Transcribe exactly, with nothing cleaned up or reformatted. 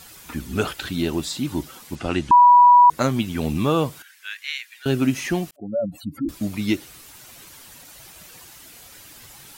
plus meurtrière aussi. Vous, vous parlez de un million de morts et une révolution qu'on a un petit peu oubliée.